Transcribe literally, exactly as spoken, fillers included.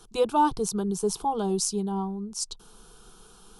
The advertisement is as follows, he announced.